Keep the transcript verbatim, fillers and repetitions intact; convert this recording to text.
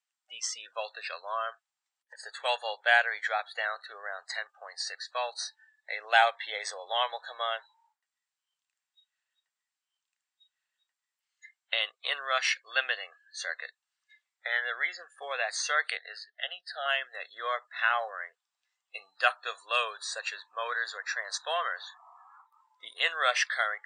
D C voltage alarm. If the twelve volt battery drops down to around ten point six volts, a loud piezo alarm will come on. An inrush limiting circuit. And the reason for that circuit is any time that you're powering inductive loads such as motors or transformers, the inrush current